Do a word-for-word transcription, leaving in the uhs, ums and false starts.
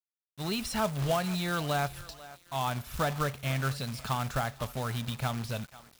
The Leafs have one year left on Frederik Andersen's contract before he becomes an